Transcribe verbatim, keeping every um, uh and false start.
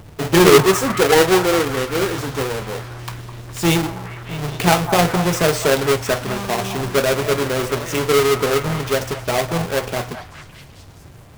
Dude, this adorable little river is adorable. See, Captain Falcon just has so many acceptable costumes, but everybody knows that it's either the Golden Majestic Falcon or Captain